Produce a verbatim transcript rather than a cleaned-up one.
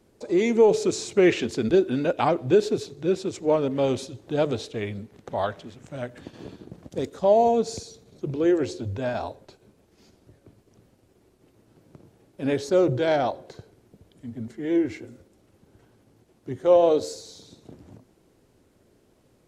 Evil suspicions, and this, and I, this is this is one of the most devastating parts, is the fact they cause the believers to doubt. And they sow doubt and confusion because